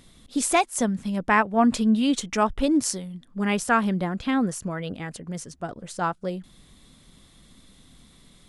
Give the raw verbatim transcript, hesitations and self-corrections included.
He said something about wanting you to drop in soon when I saw him downtown this morning, answered Missus Butler softly.